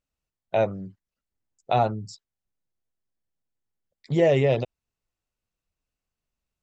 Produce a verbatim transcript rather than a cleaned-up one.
Um, and yeah, yeah,